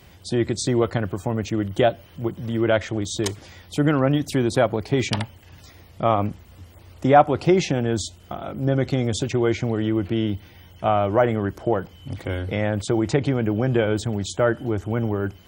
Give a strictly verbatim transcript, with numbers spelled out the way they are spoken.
so you could see what kind of performance you would get, what you would actually see. So we're going to run you through this application. Um, the application is uh, mimicking a situation where you would be uh, writing a report. Okay. And so we take you into Windows, and we start with WinWord.